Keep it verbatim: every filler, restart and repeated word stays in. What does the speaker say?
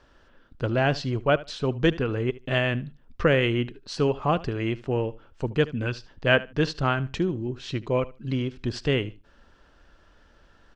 The Lassie wept so bitterly and prayed so heartily for forgiveness that this time too she got leave to stay.